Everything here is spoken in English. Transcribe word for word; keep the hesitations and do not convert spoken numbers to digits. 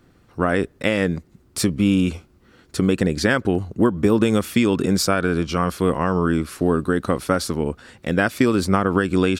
right? And to be, to make an example, we're building a field inside of the John Foot Armory for Grey Cup Festival. And that field is not a regulation